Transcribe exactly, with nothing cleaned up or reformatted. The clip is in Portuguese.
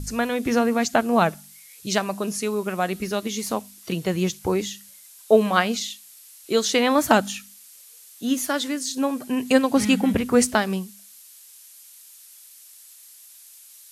semana um episódio vai estar no ar. E já me aconteceu eu gravar episódios e só trinta dias depois, ou mais, eles serem lançados. E isso às vezes não, eu não conseguia cumprir com esse timing.